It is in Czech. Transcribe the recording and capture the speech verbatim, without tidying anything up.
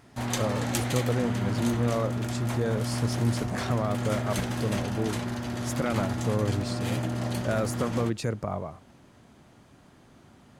Už to tady nezmínil, ale určitě se s ním setkáváte a to na obou stranách toho hřiště. Stavba vyčerpává.